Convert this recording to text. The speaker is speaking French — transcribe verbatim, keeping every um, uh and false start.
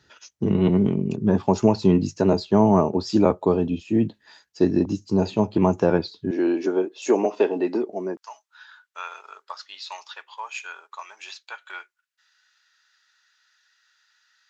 Mmh, mais franchement, c'est une destination, heu, aussi la Corée du Sud, c'est des destinations qui m'intéressent. Je je vais sûrement faire les deux en même temps, heu, parce qu'ils sont très proches, heu, quand même. J'espère que